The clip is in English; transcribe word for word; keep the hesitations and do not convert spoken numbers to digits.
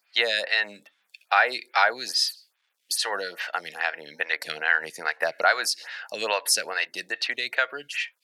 Yeah, and I I was sort of I mean, I haven't even been to Kona or anything like that, but I was a little upset when they did the two-day coverage